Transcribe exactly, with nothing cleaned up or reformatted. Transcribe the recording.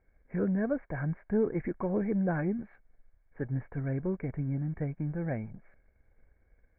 "He'll never stand still if you call him names," said Mr. Rabel, getting in and taking the reins.